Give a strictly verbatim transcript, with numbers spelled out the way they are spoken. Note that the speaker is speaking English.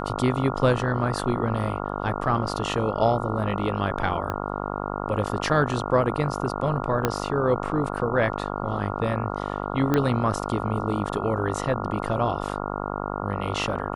To give you pleasure, my sweet Renee, I promise to show all the lenity in my power. But if the charges brought against this Bonapartist hero prove correct, why, then, you really must give me leave to order his head to be cut off." Renee shuddered.